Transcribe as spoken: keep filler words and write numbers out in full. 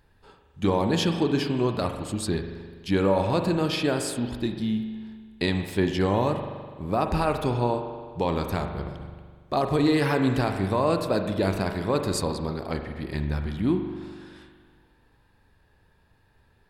دانش خودشون رو در خصوص جراحات ناشی از سوختگی، انفجار و پرتوها بالاتر ببرن. بر پایه همین تحقیقات و دیگر تحقیقات سازمان آی پی پی ان دبلیو